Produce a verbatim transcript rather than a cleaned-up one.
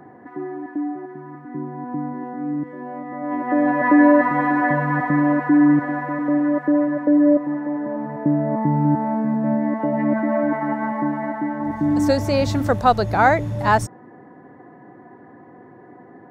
Association for Public Art asked